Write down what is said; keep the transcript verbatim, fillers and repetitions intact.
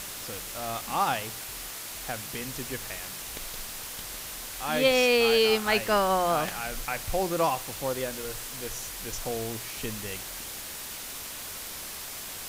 So, uh, I have been to Japan. I, Yay, I, I, Michael! I, I, I pulled it off before the end of this this this whole shindig.